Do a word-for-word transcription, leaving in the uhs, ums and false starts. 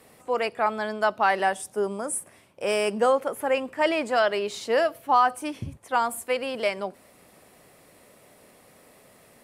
Spor ekranlarında paylaştığımız e, Galatasaray'ın kaleci arayışı Fatih transferiyle nokta.